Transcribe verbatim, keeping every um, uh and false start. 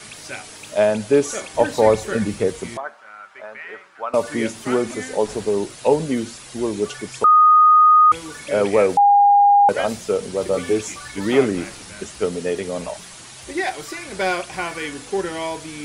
South. And this, so, of course, indicates the bug. And if one of these tools is also the only tool which could solve, uh, well, I'm uncertain whether this really is terminating or not. But yeah, I was saying about how they recorded all the